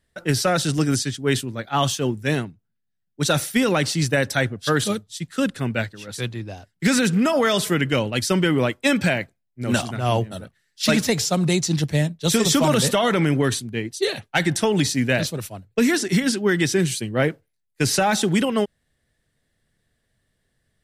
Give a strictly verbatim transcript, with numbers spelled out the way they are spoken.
if Sasha's looking at the situation with like, I'll show them, which I feel like she's that type of person. She could, she could come back and wrestle. She could do that. Because there's nowhere else for her to go. Like some people were like, Impact. No, no, she's not no. no, no. She like, could take some dates in Japan. Just she'll, for the she'll fun go to Stardom and work some dates. Yeah. I could totally see that. Just for the fun. But here's, here's where it gets interesting, right? Because Sasha, we don't know